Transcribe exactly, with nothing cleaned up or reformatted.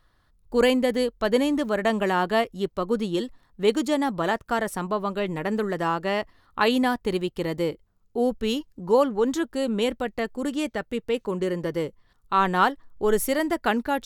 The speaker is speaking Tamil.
குறைந்தது பதினைந்து வருடங்களாக இப்பகுதியில் வெகுஜன பலாத்கார சம்பவங்கள் நடந்துள்ளதாக ஐ நா தெரிவிக்கிறது. உ பி கோல் ஒன்றுக்கு மேற்பட்ட குறுகிய தப்பிப்பைக் கொண்டிருந்தது, ஆனால் ஒரு சிறந்த கண்காட்சி